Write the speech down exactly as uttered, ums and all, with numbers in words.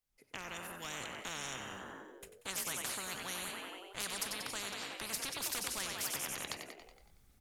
out of what um, is like currently able to be played, because people still play like